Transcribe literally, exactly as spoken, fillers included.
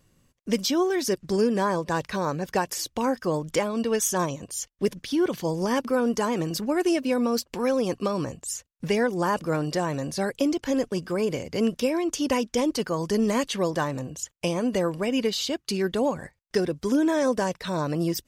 The jewelers at Blue Nile dot com have got sparkle down to a science with beautiful lab-grown diamonds worthy of your most brilliant moments. Their lab-grown diamonds are independently graded and guaranteed identical to natural diamonds, and they're ready to ship to your door. Go to Blue Nile dot com and use